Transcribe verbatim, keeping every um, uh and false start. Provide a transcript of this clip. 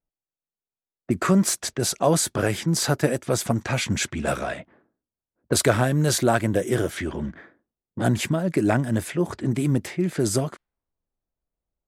Die Kunst des Ausbrechens hatte etwas von Taschenspielerei. Das Geheimnis lag in der Irreführung. Manchmal gelang eine Flucht, indem mit Hilfe sorg